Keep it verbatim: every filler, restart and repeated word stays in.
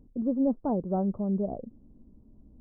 It was in a fight around Condé.